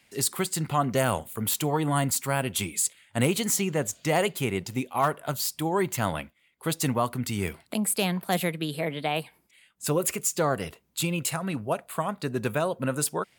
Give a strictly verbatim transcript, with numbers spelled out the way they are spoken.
is Kristen Pondell from Storyline Strategies, an agency that's dedicated to the art of storytelling. Kristen, welcome to you. Thanks, Dan. Pleasure to be here today. So let's get started. Jeannie, tell me what prompted the development of this work?